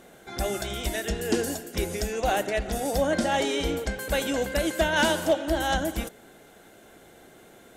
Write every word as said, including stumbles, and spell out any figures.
เท่านี้นะหรือที่ถือว่าแทนหัวใจไปอยู่ไกลตาคงหาจิ